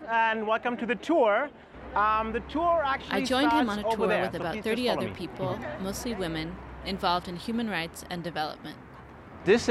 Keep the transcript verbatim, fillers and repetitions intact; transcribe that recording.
And welcome to the tour. Um, the tour actually I joined him on a tour with about so thirty other people, mostly women, involved in human rights and development. This